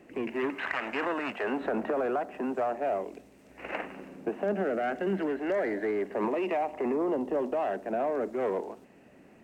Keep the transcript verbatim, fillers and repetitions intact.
Groups can give allegiance until elections are held. The center of Athens was noisy from late afternoon until dark an hour ago.